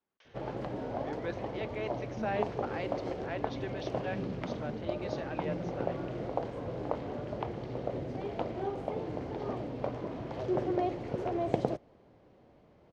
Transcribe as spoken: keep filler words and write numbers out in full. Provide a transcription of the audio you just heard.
Wir müssen ehrgeizig sein, vereint mit einer Stimme sprechen und strategische Allianzen eingehen.